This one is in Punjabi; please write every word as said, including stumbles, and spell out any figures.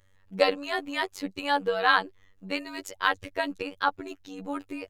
ਗਰਮੀਆਂ ਦੀਆਂ ਛੁੱਟੀਆਂ ਦੌਰਾਨ ਦਿਨ ਵਿੱਚ ਅੱਠ ਘੰਟੇ ਆਪਣੇ ਕੀਬੋਰਡ 'ਤੇ